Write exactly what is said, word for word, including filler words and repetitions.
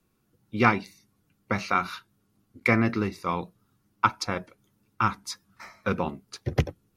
Iaith, bellach, genedlaethol, ateb at y bont.